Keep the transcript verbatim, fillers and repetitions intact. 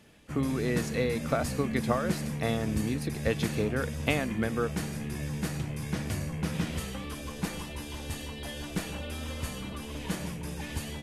who is a classical guitarist and music educator and member of